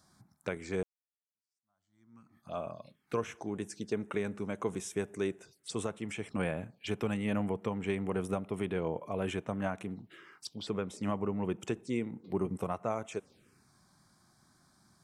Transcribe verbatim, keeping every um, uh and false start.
Takže snažím trošku vždycky těm klientům jako vysvětlit, co zatím všechno je, že to není jenom o tom, že jim odevzdám to video, ale že tam nějakým způsobem s nima budu mluvit předtím, budu to natáčet.